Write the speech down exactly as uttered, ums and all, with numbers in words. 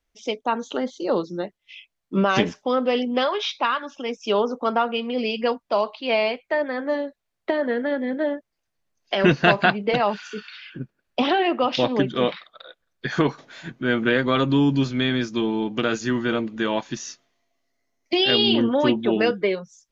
sempre está no silencioso, né? Mas Sim. quando ele não está no silencioso, quando alguém me liga, o toque é tanana, tananana. É o toque de The Office. Ah, eu gosto Toque de- muito. ó, eu lembrei agora do- dos memes do Brasil virando The Office. É Sim, muito muito, bom. meu Deus.